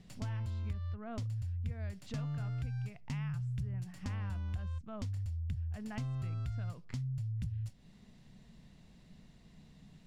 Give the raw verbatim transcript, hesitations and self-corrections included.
slash your throat. You're a joke, I'll kick your ass, then have a smoke, a nice big toke.